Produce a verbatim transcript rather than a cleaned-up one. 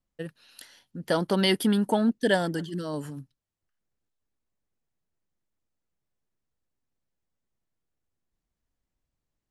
Então, tô meio que me encontrando de novo.